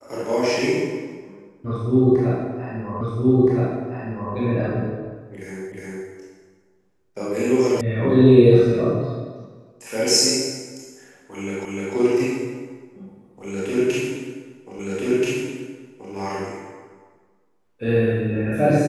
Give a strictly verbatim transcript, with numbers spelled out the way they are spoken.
أربعة وعشرين. مظبوط، لا حلو أوي. مظبوط، لا حلو أوي، جامد أوي. جامد جامد. طب ايه اللغة؟ آه، قول لي اختيارات. الفارسي ولا ولا كردي ولا تركي ولا تركي ولا عربي؟ الفارسي.